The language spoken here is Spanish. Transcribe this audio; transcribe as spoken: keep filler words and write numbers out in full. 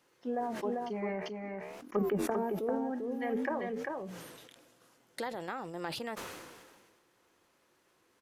Claro, porque, porque, porque estaba porque todo en el caos. Claro, no, me imagino.